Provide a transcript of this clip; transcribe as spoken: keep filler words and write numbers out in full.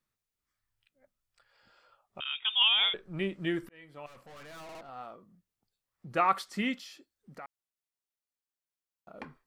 Uh, neat new things I want to point out. Uh, Docs Teach. Doc, uh,